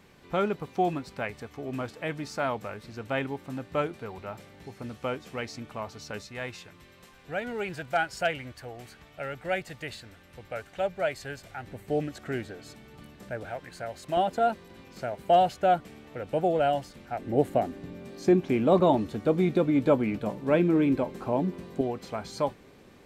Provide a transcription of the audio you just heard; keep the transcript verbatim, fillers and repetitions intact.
Polar performance data for almost every sailboat is available from the boat builder or from the Boats Racing Class Association. Raymarine's advanced sailing tools are a great addition for both club racers and performance cruisers. They will help you sail smarter, sail faster, but above all else, have more fun. Simply log on to w w w dot raymarine dot com forward slash soft